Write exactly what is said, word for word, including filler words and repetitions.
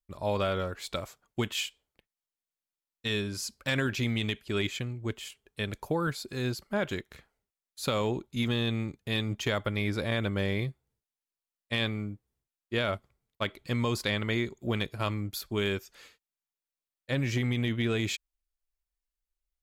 all that other stuff, which is energy manipulation, which in course is magic. So even in Japanese anime, and yeah, like in most anime, when it comes with energy manipulation,